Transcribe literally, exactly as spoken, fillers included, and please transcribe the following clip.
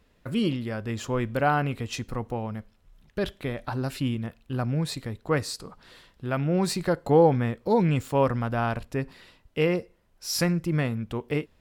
meraviglia dei suoi brani che ci propone, perché alla fine la musica è questo. La musica, come ogni forma d'arte, è sentimento, è